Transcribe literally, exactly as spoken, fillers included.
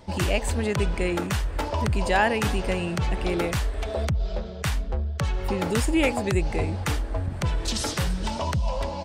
कि एक्स मुझे दिख गई जो कि जा रही थी कहीं अकेले, फिर दूसरी एक्स भी दिख गई।